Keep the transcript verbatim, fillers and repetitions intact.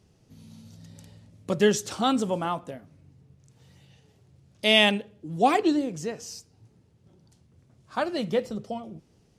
But there's tons of them out there. And why do they exist? How do they get to the point